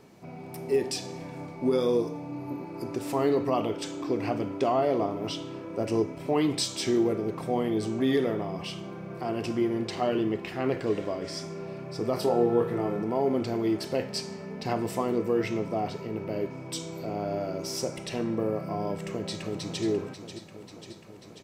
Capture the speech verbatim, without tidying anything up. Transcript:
It will, the final product could have a dial on it that'll point to whether the coin is real or not, and it'll be an entirely mechanical device. So that's what we're working on at the moment, and we expect to have a final version of that in about uh, September of twenty twenty-two.